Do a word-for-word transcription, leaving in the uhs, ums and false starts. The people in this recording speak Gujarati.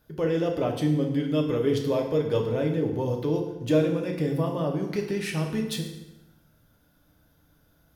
પડેલા પ્રાચીન મંદિરના પ્રવેશદ્વાર પર ગભરાઈને ઊભો હતો જ્યારે મને કહેવામાં આવ્યું કે તે શાપિત છે.